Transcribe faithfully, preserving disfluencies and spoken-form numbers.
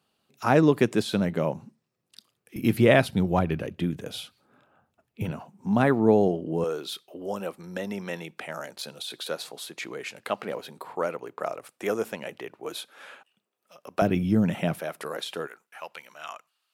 I look at this and I go, if you ask me, why did I do this? You know, my role was one of many, many parents in a successful situation, a company I was incredibly proud of. The other thing I did was about a year and a half after I started helping him out,